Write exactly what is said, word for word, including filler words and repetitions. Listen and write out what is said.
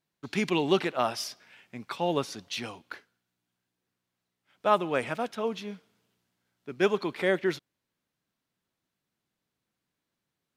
For people to look at us and call us a joke. By the way, have I told you the biblical characters